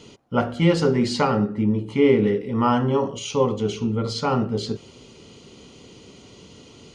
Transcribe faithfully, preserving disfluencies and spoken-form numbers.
La chiesa dei Santi Michele e Magno sorge sul versante settentrionale